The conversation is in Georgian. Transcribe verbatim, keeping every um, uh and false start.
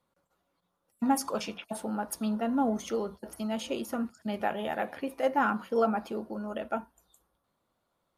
დამასკოში ჩასულმა წმინდანმა უსჯულოთა წინაშე ისო მხნედ აღიარა ქრისტე და ამხილა მათი უგუნურება.